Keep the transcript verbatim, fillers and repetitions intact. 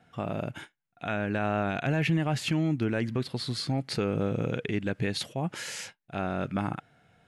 euh, à, la, à la génération de la Xbox trois cent soixante euh, et de la P S trois, euh, bah,